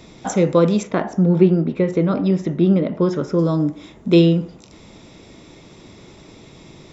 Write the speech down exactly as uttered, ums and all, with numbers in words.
So your body starts moving because they're not used to being in that pose for so long. They